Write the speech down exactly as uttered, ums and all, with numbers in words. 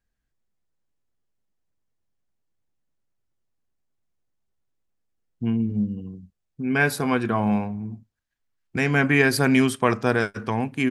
हम्म मैं समझ रहा हूँ। नहीं, मैं भी ऐसा न्यूज़ पढ़ता रहता हूँ कि